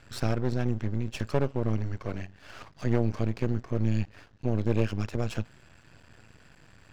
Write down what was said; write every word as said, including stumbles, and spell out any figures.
سر بزنید ببینید چه کار قرآنی میکنه، آیا اون کاری که میکنه مورد رغبت بچه